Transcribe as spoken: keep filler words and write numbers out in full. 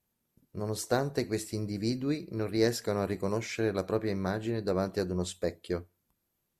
Nonostante questi individui non riescano a riconoscere la propria immagine davanti ad uno specchio.